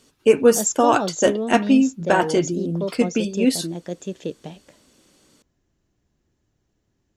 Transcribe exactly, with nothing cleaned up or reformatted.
It was thought that epibatidine could be useful. Negative feedback.